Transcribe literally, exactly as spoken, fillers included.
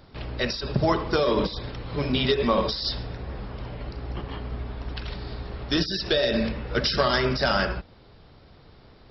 and support those who need it most. This has been a trying time.